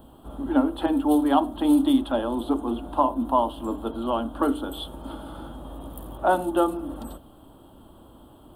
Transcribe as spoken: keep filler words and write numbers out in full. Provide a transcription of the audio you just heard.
you know, attend to all the umpteen details that was part and parcel of the design process. And um,